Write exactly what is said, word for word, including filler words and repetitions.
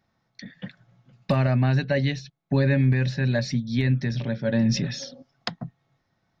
Para más detalles pueden verse las siguientes referencias.